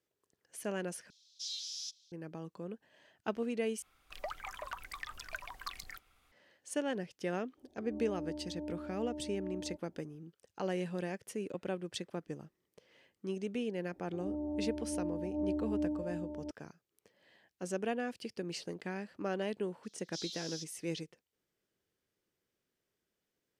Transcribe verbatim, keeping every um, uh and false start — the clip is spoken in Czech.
Selena schází na balkon a povídají si. Selena chtěla, aby byla večeře pro Chaola příjemným překvapením, ale jeho reakce ji opravdu překvapila. Nikdy by jí nenapadlo, že po Samovi někoho takového potká. A zabraná v těchto myšlenkách má najednou chuť se kapitánovi svěřit.